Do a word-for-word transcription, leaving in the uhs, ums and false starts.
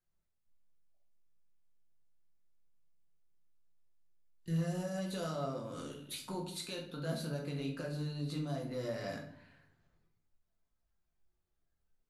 えー、じゃあ、飛行機チケット出しただけで行かずじまいで、